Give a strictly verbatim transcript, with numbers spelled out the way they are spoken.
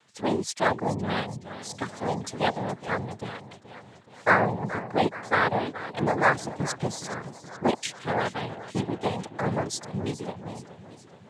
Three strokes scuffling together upon the deck. All the great father and the wife of his pistol, which, however, he remained almost immediately.